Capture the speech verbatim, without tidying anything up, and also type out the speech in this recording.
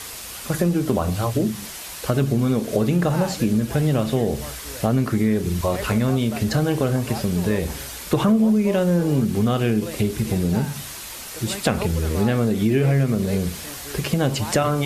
학생들도 많이 하고 다들 보면은 어딘가 하나씩 있는 편이라서 나는 그게 뭔가 당연히 괜찮을 거라 생각했었는데 또 한국이라는 문화를 대입해 보면은 쉽지 않겠네요. 왜냐면은 일을 하려면은 특히나 직장